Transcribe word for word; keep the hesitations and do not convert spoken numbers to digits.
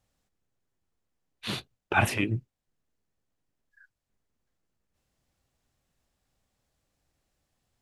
Parce,